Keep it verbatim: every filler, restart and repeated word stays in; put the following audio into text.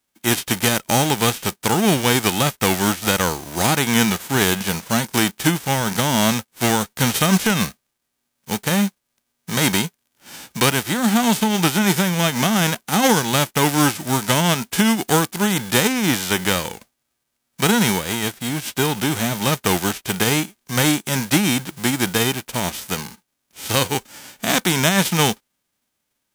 is to get all of us to throw away the leftovers that are rotting in the fridge and frankly too far gone for consumption. Okay? Maybe. But if your household is anything like mine, our leftovers were gone two or three days ago. But anyway, if you still do have leftovers, today may indeed be the day to toss them. So, happy National